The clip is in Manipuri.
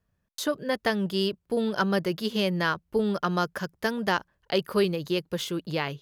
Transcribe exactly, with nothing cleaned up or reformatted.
ꯁꯨꯞꯅꯇꯪꯒꯤ ꯄꯨꯡ ꯑꯃꯗꯒꯤ ꯍꯦꯟꯅ ꯄꯨꯡ ꯑꯃꯈꯛꯇꯪꯗ ꯑꯩꯈꯣꯏꯅ ꯌꯦꯛꯄꯁꯨ ꯌꯥꯏ꯫